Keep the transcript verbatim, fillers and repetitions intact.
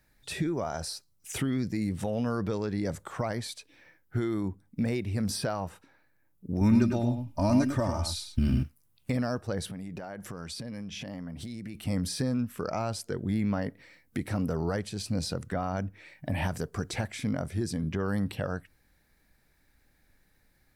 to us through the vulnerability of Christ, who made himself woundable on the cross mm. in our place when he died for our sin and shame. And he became sin for us that we might become the righteousness of God and have the protection of his enduring character.